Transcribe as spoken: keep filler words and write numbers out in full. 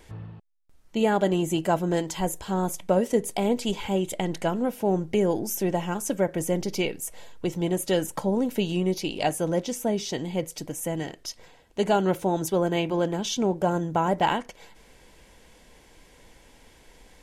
The Albanese government has passed both its anti-hate and gun reform bills through the House of Representatives, with ministers calling for unity as the legislation heads to the Senate. The gun reforms will enable a national gun buyback